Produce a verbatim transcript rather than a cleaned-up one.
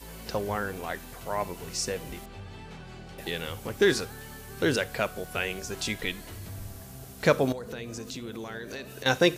to learn like probably seventy. You know, like there's a there's a couple things that you could, couple more things that you would learn. I think